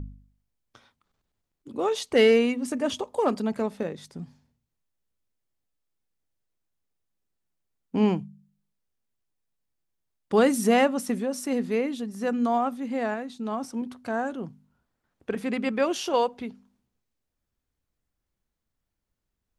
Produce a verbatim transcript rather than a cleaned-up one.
Gostei. Você gastou quanto naquela festa? Hum. Pois é, você viu a cerveja? dezenove reais. Nossa, muito caro. Preferi beber o chopp.